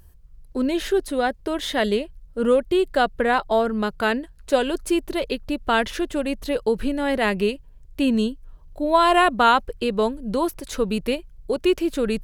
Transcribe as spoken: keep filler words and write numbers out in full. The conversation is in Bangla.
ঊনিশশো চুয়াত্তর সালে রোটি কাপড়া অউর মাকান চলচ্চিত্রে একটি পার্শ্ব চরিত্রে অভিনয়ের আগে তিনি কুঁওয়ারা বাপ এবং দোস্ত ছবিতে অতিথি চরিত্রে